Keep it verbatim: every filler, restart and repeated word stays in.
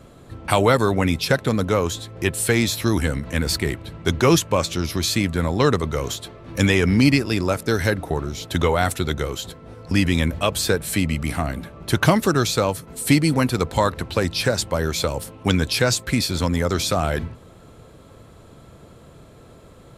However, when he checked on the ghost, it phased through him and escaped. The Ghostbusters received an alert of a ghost, and they immediately left their headquarters to go after the ghost, leaving an upset Phoebe behind. To comfort herself, Phoebe went to the park to play chess by herself when the chess pieces on the other side